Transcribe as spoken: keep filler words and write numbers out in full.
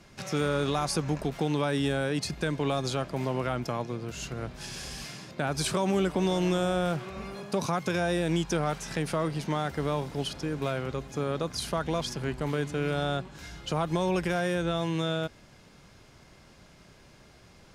De laatste boekel konden wij uh, iets het tempo laten zakken omdat we ruimte hadden. Dus, uh, nou, het is vooral moeilijk om dan uh, toch hard te rijden, niet te hard, geen foutjes maken, wel geconcentreerd blijven. Dat, uh, dat is vaak lastig. Je kan beter uh, zo hard mogelijk rijden dan... Uh